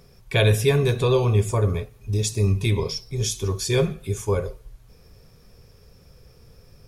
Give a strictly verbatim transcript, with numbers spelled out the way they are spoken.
Carecían de todo uniforme, distintivos, instrucción y fuero.